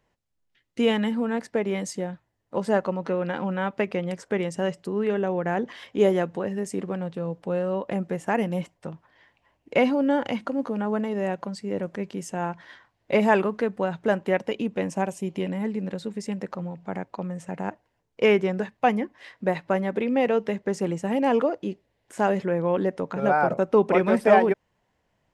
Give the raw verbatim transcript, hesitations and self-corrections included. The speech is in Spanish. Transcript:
Tienes una experiencia, o sea, como que una, una pequeña experiencia de estudio laboral y allá puedes decir, bueno, yo puedo empezar en esto. Es una, es como que una buena idea, considero que quizá es algo que puedas plantearte y pensar si tienes el dinero suficiente como para comenzar a, eh, yendo a España, ve a España primero, te especializas en algo y, sabes, luego le tocas la puerta Claro, a tu primo porque en o sea, yo Seúl.